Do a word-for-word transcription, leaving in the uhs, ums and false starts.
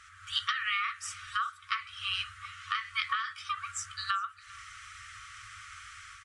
The Arabs laughed at him, and the alchemist laughed.